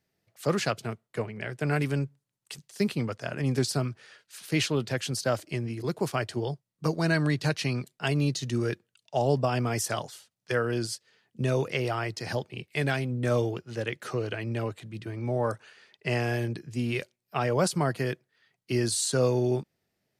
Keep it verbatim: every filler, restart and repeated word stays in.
Photoshop's not going there. They're not even thinking about that. I mean, there's some facial detection stuff in the Liquify tool, but when I'm retouching, I need to do it all by myself. There is no A I to help me. And I know that it could. I know it could be doing more. And the iOS market is so